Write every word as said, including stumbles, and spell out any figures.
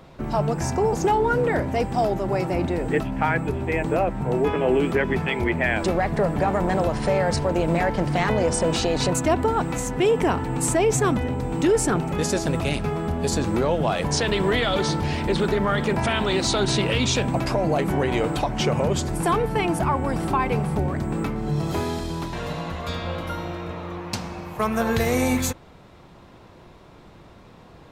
Public schools, no wonder they poll the way they do. It's time to stand up or we're going to lose everything we have. Director of Governmental Affairs for the American Family Association. Step up, speak up, say something, do something. This isn't a game. This is real life. Sandy Rios is with the American Family Association. A pro-life radio talk show host. Some things are worth fighting for. From the lakes.